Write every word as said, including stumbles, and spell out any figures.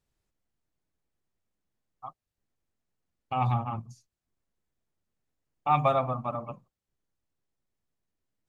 हाँ हाँ हाँ हाँ, बराबर बराबर।